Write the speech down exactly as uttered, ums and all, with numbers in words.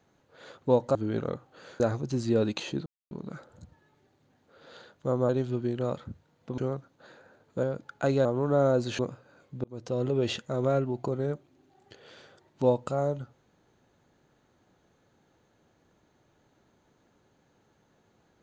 واقعا ببینم زحمت زیادی کشیده بودن و معریف و بینار بچون و اگر ممنون ازشون به مطالبش عمل بکنه واقعا